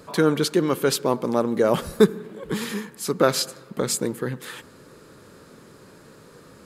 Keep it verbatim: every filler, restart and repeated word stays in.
To him, just give him a fist bump and let him go. It's the best, best thing for him.